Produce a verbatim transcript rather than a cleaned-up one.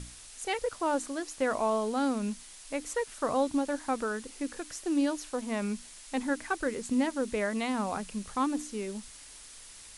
Santa Claus lives there all alone, except for Old Mother Hubbard, who cooks the meals for him, and her cupboard is never bare now, I can promise you.